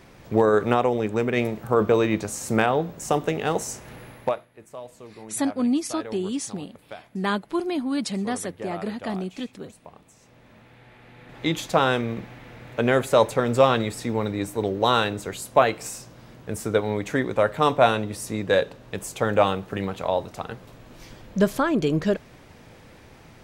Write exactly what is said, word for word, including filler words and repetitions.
We're not only limiting her ability to smell something else, but it's also going to सन उन्नीस सौ तेईस में नागपुर में हुए झंडा सत्याग्रह का नेतृत्व Each time a nerve cell turns on, you see one of these little lines or spikes, and so that when we treat with our compound, you see that it's turned on pretty much all the time. The finding could